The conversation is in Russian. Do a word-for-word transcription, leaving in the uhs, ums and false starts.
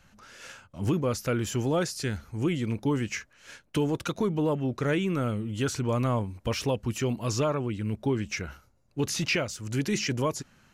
вы бы остались у власти, вы, Янукович, то вот какой была бы Украина, если бы она пошла путем Азарова, Януковича? Вот сейчас, в две тысячи двадцать